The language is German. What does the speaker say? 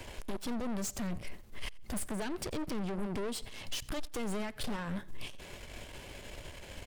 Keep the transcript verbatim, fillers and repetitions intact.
Mädchen Bundestag. Das gesamte Interview hindurch spricht er sehr klar.